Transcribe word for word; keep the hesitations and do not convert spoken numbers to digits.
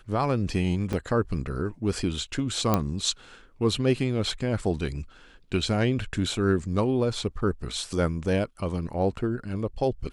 Valentine the carpenter, with his two sons, was making a scaffolding designed to serve no less a purpose than that of an altar and a pulpit.